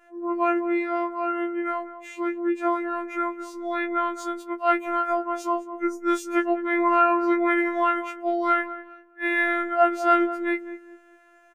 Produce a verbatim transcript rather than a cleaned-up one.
Why would you want me know? Like retelling your own jokes, lame nonsense, but I cannot help myself because this tickled me when I was waiting in line at Chipotle, and I decided to make